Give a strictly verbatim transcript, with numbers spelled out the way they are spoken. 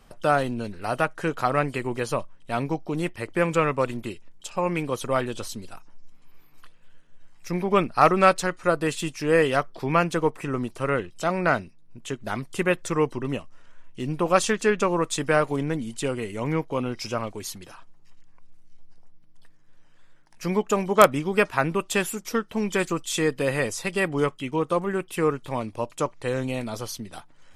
닿아 있는 라다크 가란 계곡에서 양국군이 백병전을 벌인 뒤 처음인 것으로 알려졌습니다. 중국은 아루나찰프라데시주의 약 구만 제곱킬로미터를 짱난, 즉 남티베트로 부르며 인도가 실질적으로 지배하고 있는 이 지역의 영유권을 주장하고 있습니다. 중국 정부가 미국의 반도체 수출 통제 조치에 대해 세계무역기구 더블유티오를 통한 법적 대응에 나섰습니다.